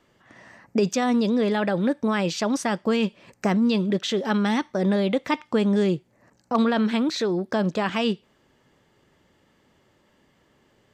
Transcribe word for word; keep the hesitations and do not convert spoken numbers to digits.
Để cho những người lao động nước ngoài sống xa quê cảm nhận được sự ấm áp ở nơi đất khách quê người, ông Lâm Hán Sửu còn cho hay.